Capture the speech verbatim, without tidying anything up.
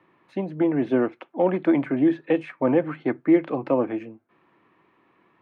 since been reserved, only to introduce Edge whenever he appeared on television.